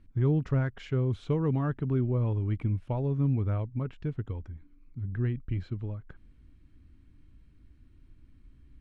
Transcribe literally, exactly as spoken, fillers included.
The old tracks show so remarkably well that we can follow them without much difficulty. A great piece of luck.